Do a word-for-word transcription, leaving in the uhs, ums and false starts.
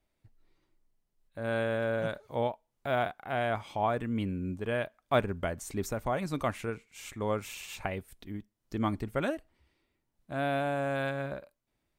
Uh, og uh, uh, har mindre arbeidslivserfaring, som kanskje slår skjevt ut i mange tilfeller. Uh,